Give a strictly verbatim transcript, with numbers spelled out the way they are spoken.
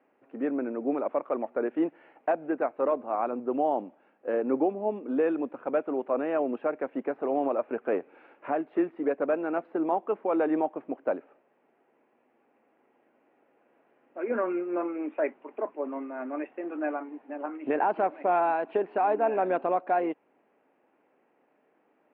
كبير من النجوم الافارقه المحترفين ابدت اعتراضها على انضمام نجومهم للمنتخبات الوطنيه والمشاركه في كاس الامم الافريقيه. هل تشيلسي بيتبنى نفس الموقف ولا ليه موقف مختلف؟ للاسف تشيلسي ايضا لم يتلقى اي